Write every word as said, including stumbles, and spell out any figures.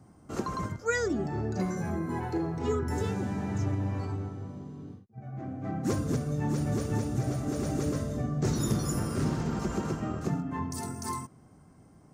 Brilliant! You did it!